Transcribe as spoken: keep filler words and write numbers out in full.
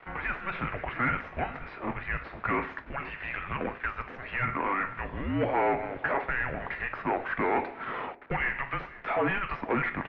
Kaffee und Kekse am Start. Uli, du bist ein Teil des Altstift